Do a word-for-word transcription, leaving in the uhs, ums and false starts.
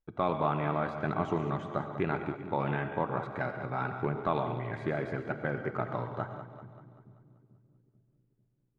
Talbaanialaisten asunnosta tinakippoineen porraskäytävään kuin talonmies jäi siltä peltikatolta.